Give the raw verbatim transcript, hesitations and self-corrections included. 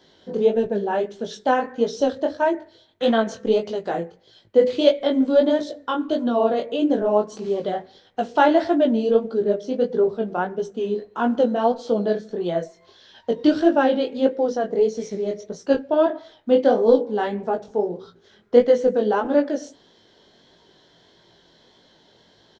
gedrewe beleid versterk deursigtigheid en aanspreeklikheid. Dit gee inwoners, amptenare en raadslede 'n veilige manier om korrupsie, bedrog en wanbestuur aan te meld sonder vrees. 'n Toegewyde e-posadres is reeds beskikbaar met 'n hulplyn wat volg. Dit is 'n belangrike